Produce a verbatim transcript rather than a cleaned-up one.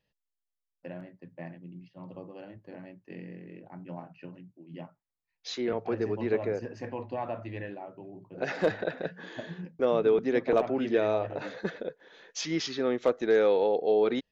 veramente bene, quindi mi sono trovato veramente, veramente a mio agio in Puglia. Sì, E no, poi pare sei devo dire fortunato, che... sei, sei fortunato a vivere là comunque, No, devo dire non che la potrà vivere Puglia... meno lì. Sì, sì, sì, no, infatti le- ho, ho